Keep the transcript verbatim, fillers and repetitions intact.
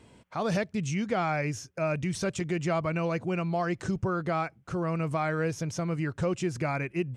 How the heck did you guys uh, do such a good job? I know, like, when Amari Cooper got coronavirus and some of your coaches got it, it